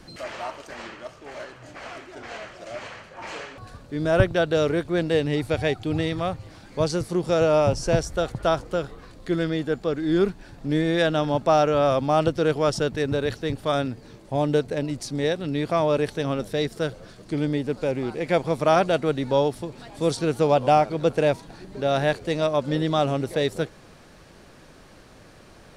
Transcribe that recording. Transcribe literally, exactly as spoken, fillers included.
U merkt dat de rukwinden in hevigheid toenemen. Was het vroeger uh, zestig, tachtig kilometer per uur. Nu en dan een paar uh, maanden terug was het in de richting van honderd en iets meer. En nu gaan we richting honderdvijftig kilometer per uur. Ik heb gevraagd dat we die bouwvoorschriften wat daken betreft, de hechtingen op minimaal honderdvijftig